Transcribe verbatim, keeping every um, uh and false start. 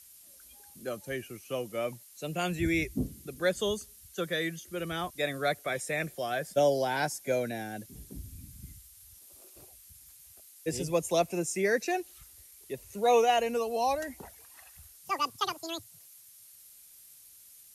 That taste was so good. Sometimes you eat the bristles. It's okay, you just spit them out. Getting wrecked by sand flies. The last gonad. This is what's left of the sea urchin. You throw that into the water. So good. Check out the scenery.